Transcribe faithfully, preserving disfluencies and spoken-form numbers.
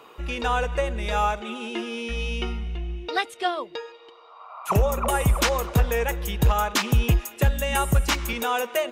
की नाल ते नियारनी। Let's go। Four by four थले रखी थारनी, चले आप चिक्की नाल ते